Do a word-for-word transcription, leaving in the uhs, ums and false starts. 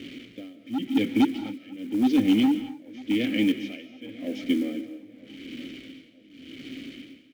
Da blieb der Blick an einer Dose hängen, auf der eine Pfeife aufgemalt war.